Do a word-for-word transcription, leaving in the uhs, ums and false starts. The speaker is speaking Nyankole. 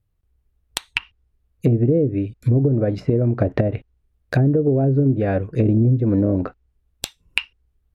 Ebiro ebi muhogo nibagishereza omu katare kandi obu waaza omu byaro eri nyingi munonga.